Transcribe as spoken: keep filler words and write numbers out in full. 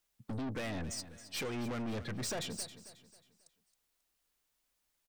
blue bands showing you when we entered recessions.